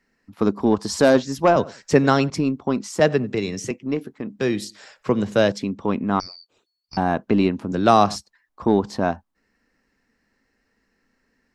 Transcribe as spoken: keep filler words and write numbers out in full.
for the quarter surged as well to nineteen point seven billion, a significant boost from the thirteen point nine uh, billion from the last quarter.